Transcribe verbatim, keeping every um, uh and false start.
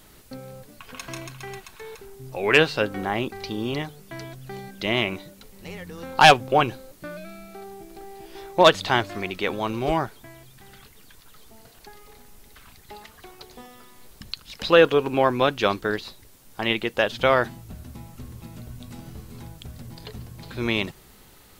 Otis at nineteen? Dang. Later, dude. I have one. Well, it's time for me to get one more. Let's play a little more Mud Jumpers. I need to get that star. I mean,